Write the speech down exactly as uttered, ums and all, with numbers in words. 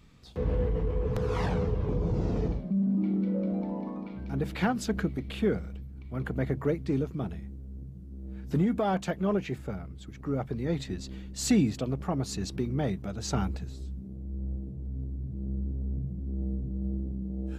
And if cancer could be cured, one could make a great deal of money. The new biotechnology firms, which grew up in the eighties, seized on the promises being made by the scientists.